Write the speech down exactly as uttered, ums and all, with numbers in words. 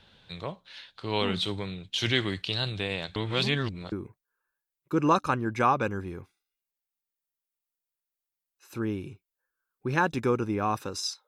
거 그거를 조금 줄이고 있긴 한데 그래서 Good luck on your job interview. three. We had to go to the office.